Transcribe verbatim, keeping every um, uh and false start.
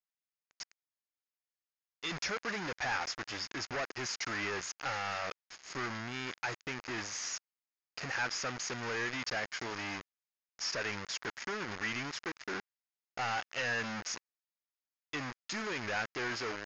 interpreting the past, which is, is what history is, uh, for me, I think is can have some similarity to actually studying scripture and reading scripture. Uh, and in doing that, there's a